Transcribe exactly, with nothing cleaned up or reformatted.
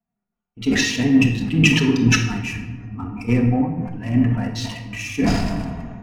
It exchanges digital information among airborne and land-based ships.